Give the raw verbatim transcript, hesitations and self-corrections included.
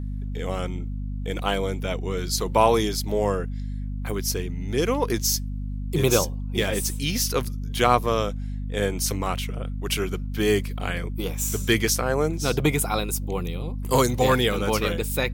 on an island that was, so Bali is more, I would say, middle. It's, it's middle. Yeah, yes. It's east of Java and Sumatra, which are the big island. Yes. The biggest islands. No, the biggest island is Borneo. Oh, in Borneo, yeah, in that's Borneo. right. The sec-